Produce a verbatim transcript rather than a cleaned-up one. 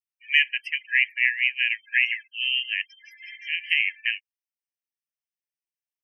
met the two great fairies at a great ball that uh, they have built.